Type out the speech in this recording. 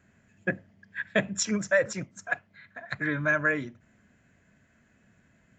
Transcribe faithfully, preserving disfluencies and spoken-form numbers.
精彩精彩 ，remember it。